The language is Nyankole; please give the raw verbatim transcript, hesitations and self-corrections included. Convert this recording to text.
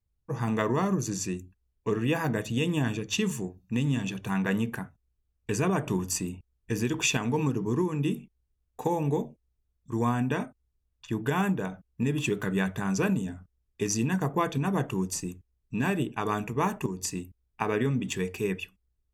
Ruhanga rwa Ruzizi oruri ahagati y'enyanja Kivu n'enyanja Tanganyika ez'Abatutsi ezirikushangwa omuri Burundi, Congo, Rwanda, Uganda n'ebicweka bya Tanzania eziine akakwate n'Abatutsi nari abantu batutsi abari omu bicweka ebyo.